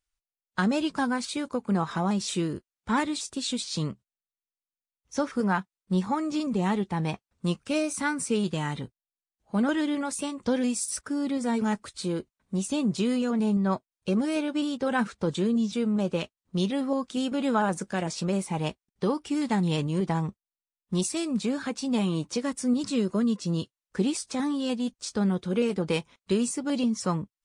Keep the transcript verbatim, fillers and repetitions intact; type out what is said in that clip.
アメリカ合衆国のハワイ州、パールシティ出身。祖父が日本人であるため、日系さん世である。ホノルルのセントルイススクール在学中、にせんじゅうよねんの エムエルビー ドラフトじゅうに巡目で、ミルウォーキーブルワーズから指名され、同球団へ入団。にせんじゅうはちねんいちがつにじゅうごにちに、クリスチャン・イエリッチとのトレードで、ルイス・ブリンソン、